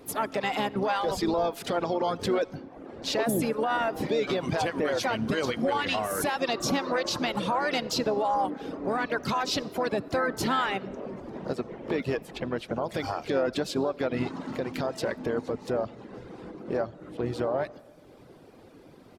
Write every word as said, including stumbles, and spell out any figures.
It's not going to end well. Jesse Love trying to hold on to it. Jesse Ooh, Love. Big impact Tim there. Richmond got really, twenty-seven really to Tim Richmond, hard into the wall. We're under caution for the third time. That's a big hit for Tim Richmond. I don't think uh, Jesse Love got any, got any contact there, but uh, yeah, hopefully he's all right.